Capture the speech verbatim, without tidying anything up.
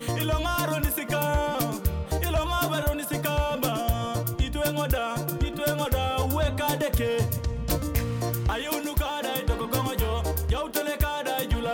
Ilongaro nisika, ilongaro nisikamba. Itwe ngoda, itwe ngoda weka deke. Ayunu kada itoko kongojo, ya utele kada jula.